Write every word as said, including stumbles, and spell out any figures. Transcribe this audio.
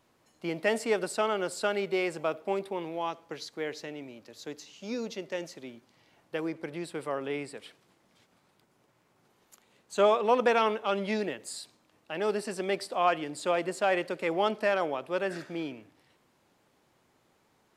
The intensity of the sun on a sunny day is about zero point one watt per square centimeter. So it's huge intensity that we produce with our laser. So a little bit on, on units. I know this is a mixed audience, so I decided, okay, one terawatt, what does it mean?